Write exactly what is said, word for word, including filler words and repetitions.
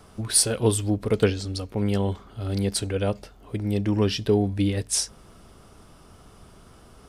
Už se ozvu, protože jsem zapomněl něco dodat. Hodně důležitou věc.